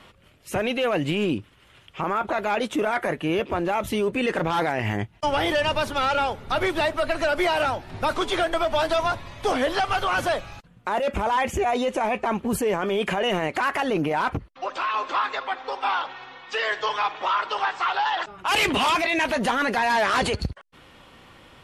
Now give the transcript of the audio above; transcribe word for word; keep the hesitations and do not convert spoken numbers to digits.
सनी देओल जी, हम आपका गाड़ी चुरा करके पंजाब से यूपी लेकर भाग आए हैं। तो वहीं रहना, बस मैं आ रहा हूँ, अभी फ्लाइट पकड़ कर अभी आ रहा हूँ, मैं कुछ ही घंटों में पहुँच जाऊंगा, तो हिलना मत वहाँ से। अरे फ्लाइट से आइए चाहे टेम्पू से, हम यही खड़े हैं, क्या कर लेंगे आप? उठा उठा के पटकूंगा, चीर दूंगा, फाड़ दूंगा साले। अरे भाग रहे ना तो जान गया आज।